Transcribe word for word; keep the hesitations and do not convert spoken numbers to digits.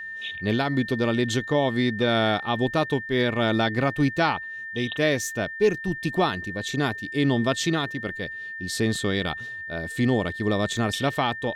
nell'ambito della legge Covid ha votato per la gratuità dei test per tutti quanti, vaccinati e non vaccinati, perché il senso era eh, finora chi voleva vaccinarsi l'ha fatto,